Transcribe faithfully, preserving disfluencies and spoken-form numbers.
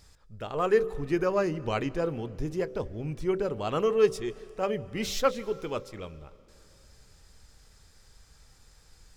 দালালের খুঁজে দেওয়া এই বাড়িটার মধ্যে যে একটা হোম থিয়েটার বানানো রয়েছে তা আমি বিশ্বাসই করতে পারছিলাম না!